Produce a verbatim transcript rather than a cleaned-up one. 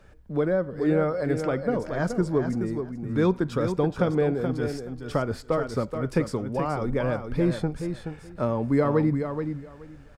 Whatever, Whatever, you know, and you it's know, like, no, it's like, ask no, us what, ask we, us need. what we need. Build the trust. Build don't the trust. come in don't and, come just and just try to start, try to something. Start it takes something. a while. It takes a you got to have patience. patience. Um, we already, um, we already.